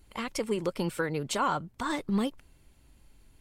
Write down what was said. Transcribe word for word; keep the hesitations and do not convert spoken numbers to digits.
actively looking for a new job, but might